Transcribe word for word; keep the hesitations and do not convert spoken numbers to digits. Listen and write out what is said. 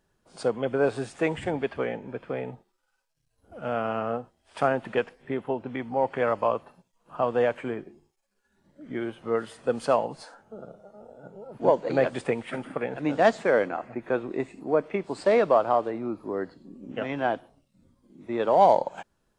So maybe there's a distinction between between uh, trying to get people to be more clear about how they actually use words themselves. Uh, well, to make yeah, distinctions, for instance. I mean, that's fair enough, because if what people say about how they use words yeah. may not be at all